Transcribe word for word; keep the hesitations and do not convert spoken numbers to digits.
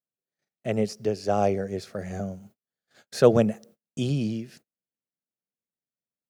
and its desire is for him. So when Eve